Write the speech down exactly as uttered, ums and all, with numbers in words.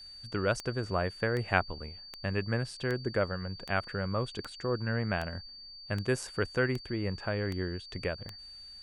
the rest of his life very happily, and administered the government after a most extraordinary manner, and this for thirty-three entire years together.